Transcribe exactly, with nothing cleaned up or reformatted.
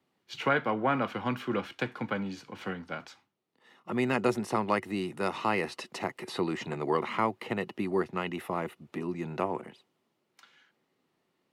Stripe are one of a handful of tech companies offering that. I mean, that doesn't sound like the, the highest tech solution in the world. How can it be worth ninety-five billion dollars?